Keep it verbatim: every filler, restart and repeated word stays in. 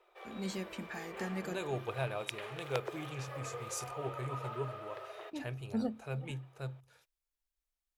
那些品牌的那个那个我不太了解，那个不一定是必需品，洗头我可以用很多很多产品啊，它的密它